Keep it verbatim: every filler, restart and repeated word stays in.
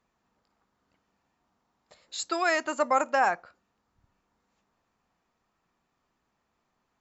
что это за бардак